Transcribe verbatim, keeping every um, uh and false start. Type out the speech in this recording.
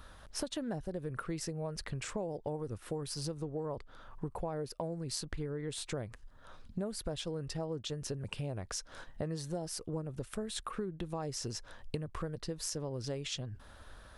Such a method of increasing one's control over the forces of the world requires only superior strength, no special intelligence and mechanics, and is thus one of the first crude devices in a primitive civilization.